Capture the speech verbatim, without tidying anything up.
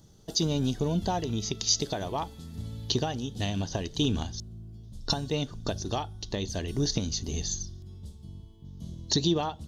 はちねんにフロンターレに移籍してからは怪我に悩まされています。完全復活が期待される選手です。次は